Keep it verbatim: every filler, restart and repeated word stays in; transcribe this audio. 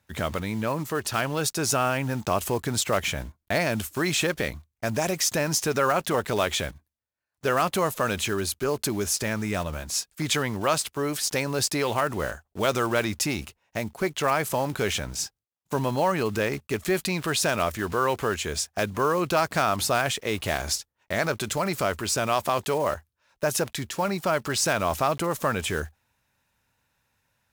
company known for timeless design and thoughtful construction and free shipping, and that extends to their outdoor collection. Their outdoor furniture is built to withstand the elements, featuring rust-proof stainless steel hardware, weather-ready teak, and quick-dry foam cushions. For Memorial Day, get fifteen percent off your Burrow purchase at burrow.com slash ACAST and up to twenty-five percent off outdoor. That's up to twenty-five percent off outdoor furniture